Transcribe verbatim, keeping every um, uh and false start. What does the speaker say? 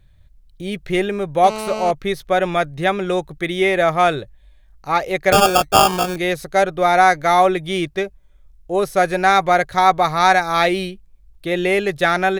ई film box office पर मध्यम लोकप्रिय रहल आ एकरा लता मंगेशकर द्वारा गाओल गीत 'ओ सजना बरखा बहार आई' के लेल जानल जाइत छल।